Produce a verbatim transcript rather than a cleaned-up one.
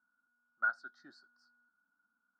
Massachusetts.